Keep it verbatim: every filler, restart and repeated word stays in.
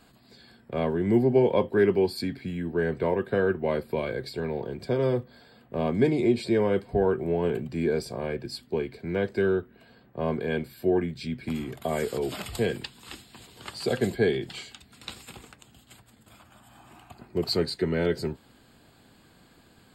Uh, removable, upgradable C P U, RAM, daughter card, Wi-Fi, external antenna, uh, mini H D M I port, one D S I display connector, um, and forty G P I O pin. Second page. Looks like schematics and